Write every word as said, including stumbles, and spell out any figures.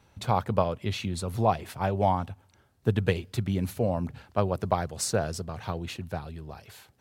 talk about issues of life. I want the debate to be informed by what the Bible says about how we should value life.